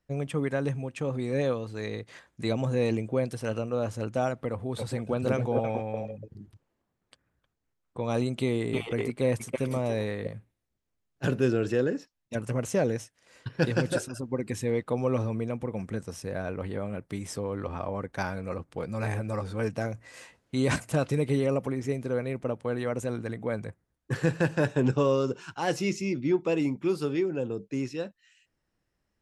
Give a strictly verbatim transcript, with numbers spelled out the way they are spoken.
Han hecho virales muchos videos de, digamos, de delincuentes tratando de asaltar, pero justo se encuentran con, con alguien que practica este tema de, ¿Artes marciales? de artes marciales. Y es muy chistoso porque se ve cómo los dominan por completo, o sea, los llevan al piso, los ahorcan, no los, pue- no les- no los sueltan, y hasta tiene que llegar la policía a intervenir para poder llevarse al delincuente. No, ah, sí, sí, vi un par, incluso vi una noticia